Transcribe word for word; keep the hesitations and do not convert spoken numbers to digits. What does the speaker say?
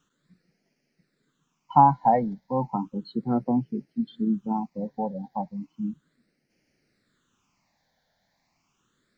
他还以拨款和其他方式支持一家德国文化中心。